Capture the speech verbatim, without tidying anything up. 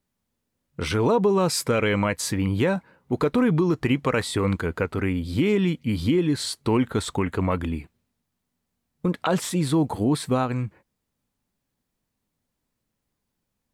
Жила-была старая мать-свинья, у которой было три поросенка, которые ели и ели столько, сколько могли. Und als sie so groß waren,